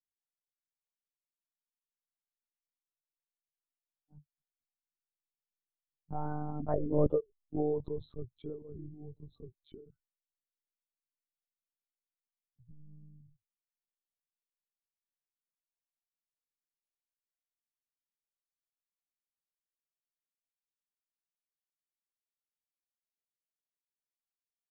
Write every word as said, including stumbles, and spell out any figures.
हाँ भाई, वो तो वो तो सच है भाई, वो तो सच है। हम्म,